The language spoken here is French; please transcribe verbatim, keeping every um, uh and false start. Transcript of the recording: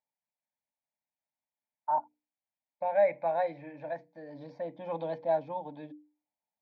Ah, pareil, pareil, je, je reste, j'essaie toujours de rester à jour, de,